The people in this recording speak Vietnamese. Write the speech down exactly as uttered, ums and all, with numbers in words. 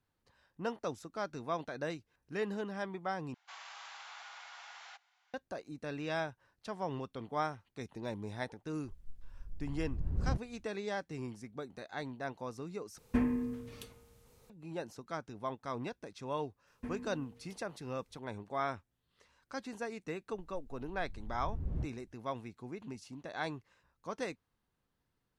nâng tổng số ca tử vong tại đây lên hơn hai mươi ba nghìn. Nhất tại Italia trong vòng một tuần qua kể từ ngày mười hai tháng tư. Tuy nhiên, khác với Italia, tình hình dịch bệnh tại Anh đang có dấu hiệu ghi nhận số ca tử vong cao nhất tại châu Âu với gần chín trăm trường hợp trong ngày hôm qua. Các chuyên gia y tế công cộng của nước này cảnh báo tỷ lệ tử vong vì covid mười chín tại Anh có thể